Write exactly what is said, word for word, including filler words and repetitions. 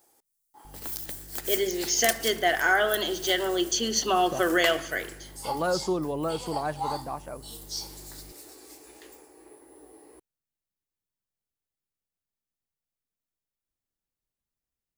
It is accepted that Ireland is generally too small for rail freight. والله أصول والله أصول عاش بجد عاش أوي.